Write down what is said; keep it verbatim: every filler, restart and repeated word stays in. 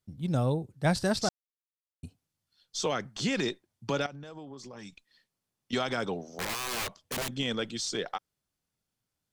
you know, that's that's like. So I get it, but I never was like, yo, I gotta go rob. And again, like you said, I